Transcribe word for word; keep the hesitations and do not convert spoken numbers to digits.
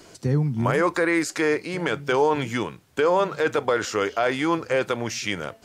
Мое корейское имя Теон Юн. Теон — это большой, а Юн — это мужчина.